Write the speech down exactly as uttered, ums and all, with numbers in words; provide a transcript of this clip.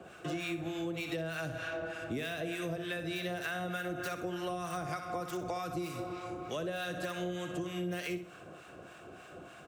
أجيبوا نداءه يا أيها الذين آمنوا اتقوا الله حق تقاته ولا تموتن إلا